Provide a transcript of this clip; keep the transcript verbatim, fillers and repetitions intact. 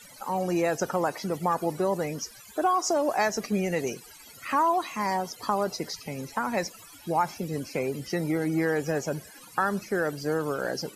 only as a collection of marble buildings, but also as a community. How has politics changed? How has Washington changed in your years as an armchair observer, as a